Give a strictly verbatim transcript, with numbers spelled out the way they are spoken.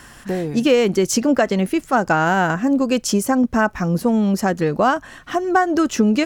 네. 이게 이제 지금까지는 피파가 한국의 지상파 방송사들과 한반도 중계